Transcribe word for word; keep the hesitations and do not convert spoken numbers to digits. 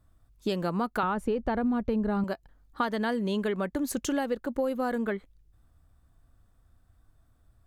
எங்கம்மா காசே தரமாட்டேங்கிறாங்க. அதனால் நீங்கள் மட்டும் சுற்றுலாவிற்கு போய் வாருங்கள்.